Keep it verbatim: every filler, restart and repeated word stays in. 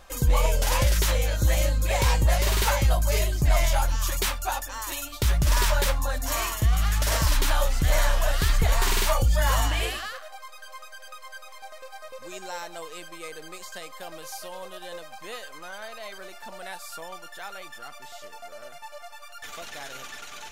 We Live No N B A, the mixtape coming sooner than a bit, man. It ain't really coming that soon, but y'all ain't dropping shit, bro. Fuck out of here.